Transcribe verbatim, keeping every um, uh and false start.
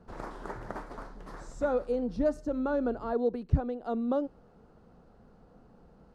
So in just a moment, I will be coming among